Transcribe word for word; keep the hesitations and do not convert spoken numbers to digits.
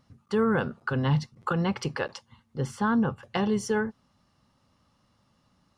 Durham, Connecticut, the son of Elizur